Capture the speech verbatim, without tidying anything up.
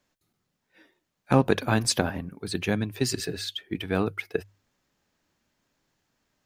Albert Einstein was a German physicist who developed the